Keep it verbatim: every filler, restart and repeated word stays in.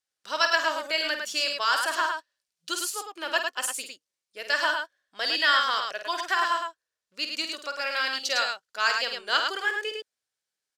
भवतः होटेल् मध्ये वासः दुःस्वप्नवत् अस्ति, यतः मलिनाः प्रकोष्ठाः, विद्युत् उपकरणानि च कार्यं न कुर्वन्ति।